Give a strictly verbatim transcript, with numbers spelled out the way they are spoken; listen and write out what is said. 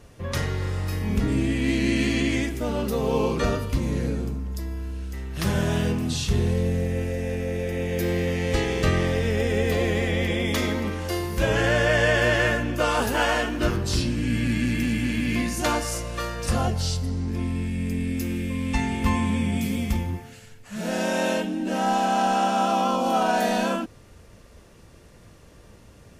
'Neath a load of guilt and shame, then the hand of Jesus touched me, and now I am